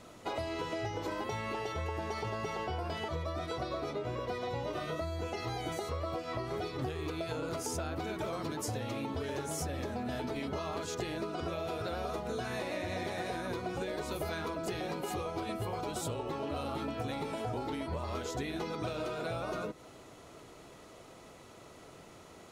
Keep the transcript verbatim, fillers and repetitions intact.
Lay aside the garment stained with sin and be washed in the blood of the Lamb. There's a fountain flowing for the soul unclean, will be washed in the blood of